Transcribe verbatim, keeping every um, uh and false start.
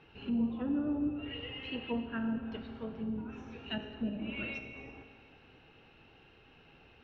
In general, people have difficulties estimating the risk.